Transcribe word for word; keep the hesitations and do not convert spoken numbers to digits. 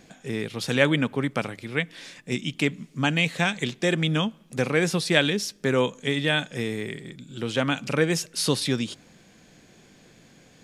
eh, Rosalía Winocuri Parraguirre, eh, y que maneja el término de redes sociales, pero ella eh, los llama redes sociodigitales.